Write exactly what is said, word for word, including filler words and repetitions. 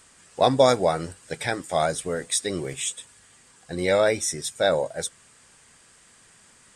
One by one the campfires were extinguished, and the oasis fell as